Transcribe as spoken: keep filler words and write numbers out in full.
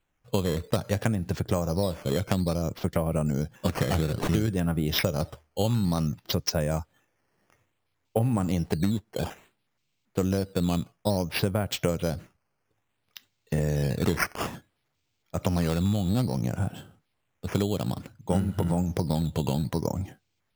Och veta. Jag kan inte förklara varför. Jag kan bara förklara nu okay, att studierna visar att om man så att säga om man inte byter, då löper man avsevärt större eh, risk att om man gör det många gånger här, då förlorar man gång mm-hmm. på gång på gång på gång på gång.